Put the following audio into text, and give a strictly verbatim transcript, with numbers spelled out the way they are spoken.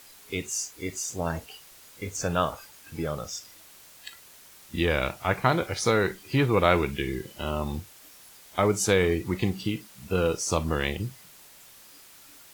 it's it's like it's enough, to be honest. Yeah, I kind of so here's what I would do. Um, I would say we can keep the submarine.